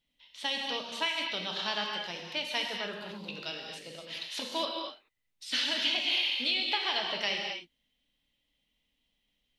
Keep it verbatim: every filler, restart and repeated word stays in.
サイト、サイトの腹って書いてサイトバル古墳群とかあるんですけど、そこそれでニュータハラって書いて